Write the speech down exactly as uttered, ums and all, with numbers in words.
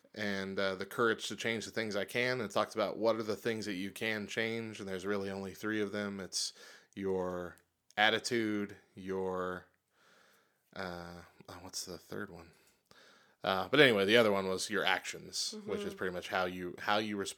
and uh, the courage to change the things I can. And it talks about what are the things that you can change, and there's really only three of them. It's your attitude, your uh, oh, what's the third one? Uh, but anyway, the other one was your actions, mm-hmm. which is pretty much how you how you respond